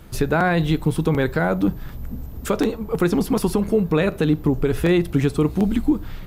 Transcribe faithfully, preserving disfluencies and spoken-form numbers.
Cidade, consulta ao mercado. De fato, oferecemos uma solução completa ali para o prefeito, para o gestor público,